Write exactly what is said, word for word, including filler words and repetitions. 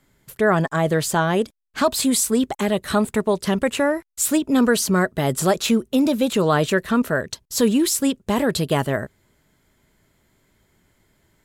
on either side helps you sleep at a comfortable temperature. Sleep Number smart beds let you individualize your comfort so you sleep better together.